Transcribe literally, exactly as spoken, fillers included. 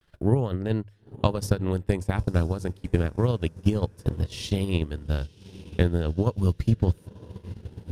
rule. And then all of a sudden when things happened, I wasn't keeping that rule, the guilt and the shame and the, and the, what will people